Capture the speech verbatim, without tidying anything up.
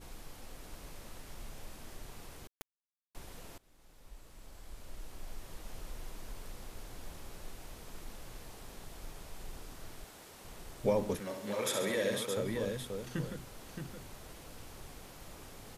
Wow, pues no, no lo sabía eso, no lo sabía eso, eh.